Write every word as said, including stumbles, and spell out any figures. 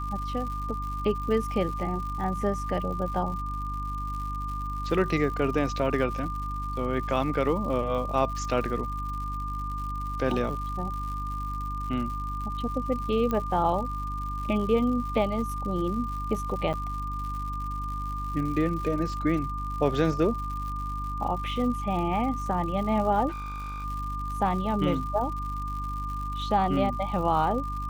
अच्छा तो एक क्विज खेलते हैं, आंसर्स करो, बताओ। चलो ठीक है, करते हैं, स्टार्ट करते हैं। तो एक काम करो, अ, आप स्टार्ट करो, पहले आप। अच्छा हम्म अच्छा तो फिर ये बताओ, इंडियन टेनिस क्वीन किसको कहते इंडियन टेनिस क्वीन, ऑप्शंस दो। हैं? ऑप्शंस हैं सानिया नेहवाल, सानिया हम्म मिर्जा, सानिया हम्म नेहवाल,